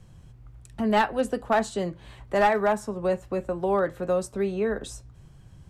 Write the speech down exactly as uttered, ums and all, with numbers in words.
And that was the question that I wrestled with with the Lord for those three years.